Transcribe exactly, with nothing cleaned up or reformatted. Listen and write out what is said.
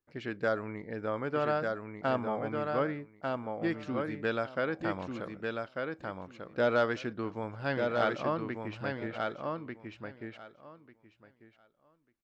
کش درونی ادامه دارد، درونی اما امیدوارید اما یک روزی بالاخره تمام شود. بالاخره تمام شود. در روش دوم همین الان به کشمکش الان به کشمکش